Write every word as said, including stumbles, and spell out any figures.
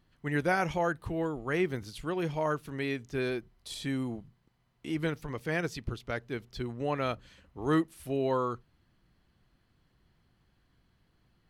when you're that hardcore Ravens, it's really hard for me to to even from a fantasy perspective to want to root for